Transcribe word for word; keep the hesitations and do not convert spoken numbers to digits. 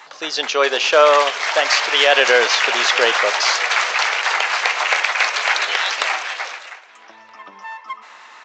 Please enjoy the show. Thanks to the editors for these great books.